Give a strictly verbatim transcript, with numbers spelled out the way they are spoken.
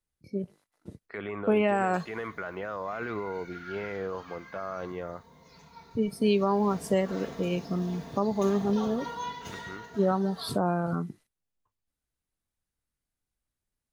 Sí. Qué lindo. ¿Y Voy tienen, a, tienen planeado algo? Viñedos, montaña. sí, sí, vamos a hacer, eh, con, vamos con unos amigos Ujú. y vamos a,